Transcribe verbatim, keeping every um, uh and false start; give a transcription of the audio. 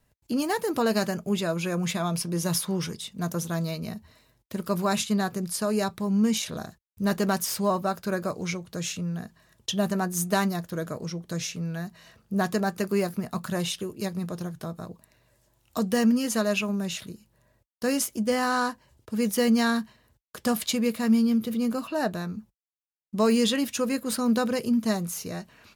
I nie na tym polega ten udział, że ja musiałam sobie zasłużyć na to zranienie, tylko właśnie na tym, co ja pomyślę na temat słowa, którego użył ktoś inny, czy na temat zdania, którego użył ktoś inny, na temat tego, jak mnie określił, jak mnie potraktował. Ode mnie zależą myśli. To jest idea powiedzenia, kto w ciebie kamieniem, ty w niego chlebem. Bo jeżeli w człowieku są dobre intencje,